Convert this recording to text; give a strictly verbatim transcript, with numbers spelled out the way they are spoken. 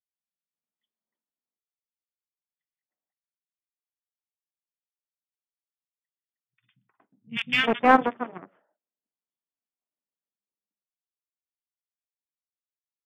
Me quedan dos semanas.